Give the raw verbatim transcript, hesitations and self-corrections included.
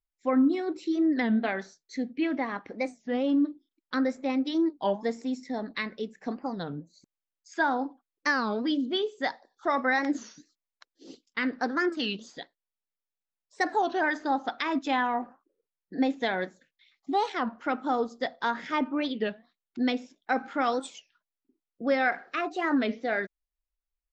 for new team members to build up the same understanding of the system and its components. So, uh, with these problems and advantages, supporters of agile methods, they have proposed a hybrid approach where agile methods